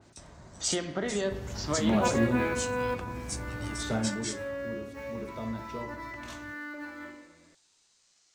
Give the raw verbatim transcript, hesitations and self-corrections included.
Всем привет! Своим